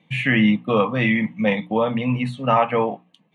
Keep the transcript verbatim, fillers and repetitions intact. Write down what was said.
是一个位于美国明尼苏达州